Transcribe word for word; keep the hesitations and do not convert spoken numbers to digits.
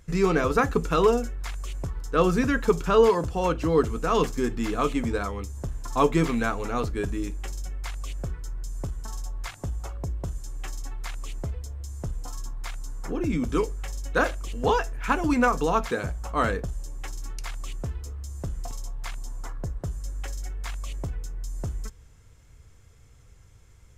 D on that. Was that Capella? That was either Capella or Paul George, but that was good D. I'll give you that one. I'll give him that one. That was good D. What are you doing? That, what? How do we not block that? All right.